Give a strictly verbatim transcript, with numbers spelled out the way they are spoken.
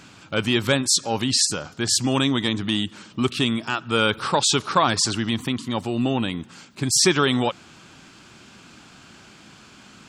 Uh, the events of Easter. This morning we're going to be looking at the cross of Christ, as we've been thinking of all morning, considering what